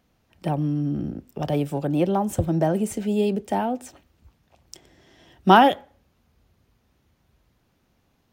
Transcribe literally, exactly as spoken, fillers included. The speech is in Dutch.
dan wat je voor een Nederlandse of een Belgische V A betaalt. Maar